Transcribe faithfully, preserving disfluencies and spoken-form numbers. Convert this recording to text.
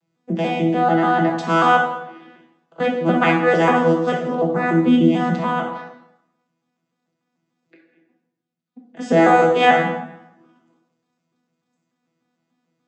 Then going on the top, like the micros out, looks like a little brown beanie on top. So, yeah.